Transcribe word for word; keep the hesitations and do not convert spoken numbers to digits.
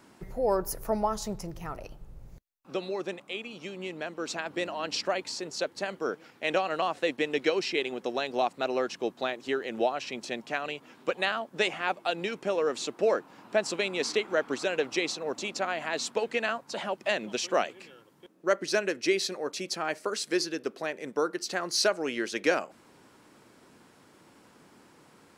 Reports from Washington County. The more than eighty union members have been on strike since September, and on and off they've been negotiating with the Langlois Metallurgical Plant here in Washington County. But now they have a new pillar of support. Pennsylvania State Representative Jason Ortitay has spoken out to help end the strike. Representative Jason Ortitay first visited the plant in Burgettstown several years ago.